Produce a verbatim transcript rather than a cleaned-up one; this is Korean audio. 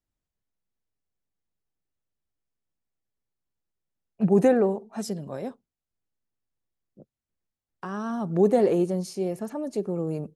모델로 하시는 거예요? 아, 모델 에이전시에서 사무직으로 임-